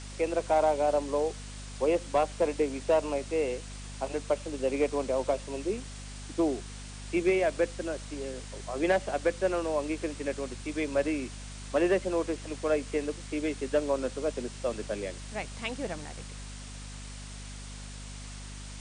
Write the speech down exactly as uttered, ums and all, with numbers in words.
కేంద్ర కారాగారంలో వైఎస్ భాస్కర్ రెడ్డి విచారణ అయితే హండ్రెడ్ పర్సెంట్ జరిగేటువంటి అవకాశం ఉంది. ఇటు సిబిఐ అభ్యర్థన అవినాష్ అభ్యర్థనను అంగీకరించినటువంటి సిబిఐ మరి మలి దశ నోటీసులు కూడా ఇచ్చేందుకు సిబిఐ సిద్ధంగా ఉన్నట్టుగా తెలుస్తోంది. Kalyani. Right, thank you Ramanareddy.